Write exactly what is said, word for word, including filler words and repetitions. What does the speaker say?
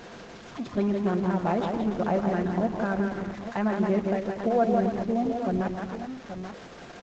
Ich bringe jetzt mal ein paar Beispiele zu allgemeinen Aufgaben. Einmal die weltweite Koordination von nationalen